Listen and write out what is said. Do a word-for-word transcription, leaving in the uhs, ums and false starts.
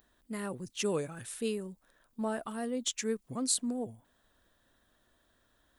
Now with joy I feel my eyelids droop once more.